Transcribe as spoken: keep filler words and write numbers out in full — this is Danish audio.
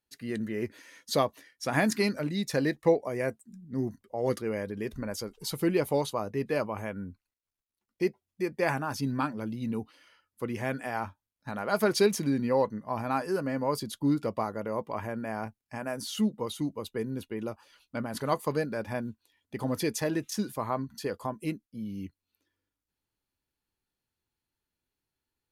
i N B A. Så, så han skal ind og lige tage lidt på, og jeg, nu overdriver jeg det lidt, men altså selvfølgelig er forsvaret, det er der, hvor han, det, det er der, han har sine mangler lige nu, fordi han er, han har i hvert fald selvtilliden i orden, og han har eddermame også et skud, der bakker det op, og han er, han er en super, super spændende spiller, men man skal nok forvente, at han, det kommer til at tage lidt tid for ham til at komme ind i